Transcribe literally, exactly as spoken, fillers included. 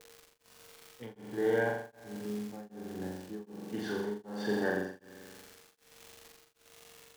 Emplea su misma iluminación y sus mismas señales.